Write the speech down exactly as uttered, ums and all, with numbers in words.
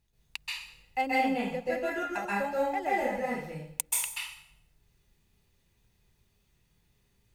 Ene, teƒe ɖoɖo atɔ ele blaeve.